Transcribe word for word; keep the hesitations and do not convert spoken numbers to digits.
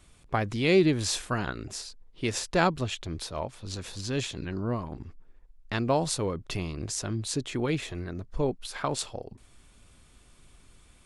By the aid of his friends, he established himself as a physician in Rome, and also obtained some situation in the Pope's household.